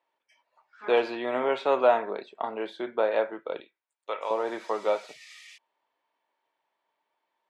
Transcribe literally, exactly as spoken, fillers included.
There's a universal language, understood by everybody, but already forgotten.